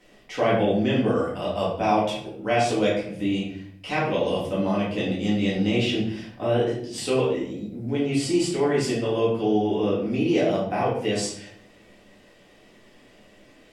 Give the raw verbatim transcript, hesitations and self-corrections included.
tribal member uh, about Rassawek, the capital of the Monacan Indian Nation. Uh, so when you see stories in the local uh, media about this,